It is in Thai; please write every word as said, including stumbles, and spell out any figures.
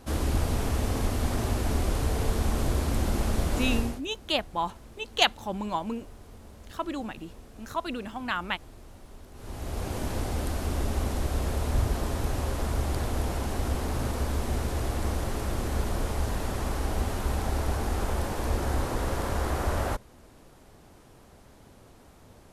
จริงนี่เก็บเหรอนี่เก็บของมึงเหรอมึงเข้าไปดูใหม่ดิมึงเข้าไปดูในห้องน้ำใหม่